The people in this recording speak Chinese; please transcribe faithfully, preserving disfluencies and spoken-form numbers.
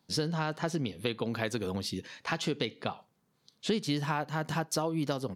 身他他是免费公开这个东西，他却被告，所以其实他他他遭遇到这种